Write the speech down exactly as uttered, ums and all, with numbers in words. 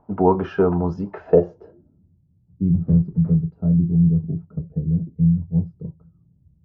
Brandenburgische Musikfest, ebenfalls unter Beteiligung der Hofkapelle in Rostock.